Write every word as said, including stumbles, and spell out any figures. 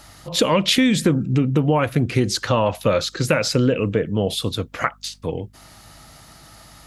So I'll choose the, the, the wife and kids car first, because that's a little bit more sort of practical.